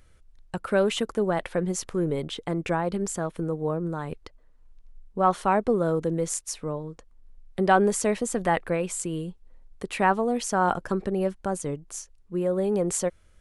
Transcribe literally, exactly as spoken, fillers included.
A crow shook the wet from his plumage and dried himself in the warm light, while far below the mists rolled, and on the surface of that grey sea, the traveler saw a company of buzzards, wheeling and circling.